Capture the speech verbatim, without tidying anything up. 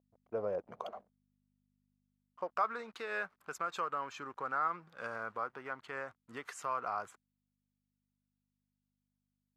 روایت میکنم. خب قبل اینکه قسمت چهاردهم شروع کنم باید بگم که یک سال از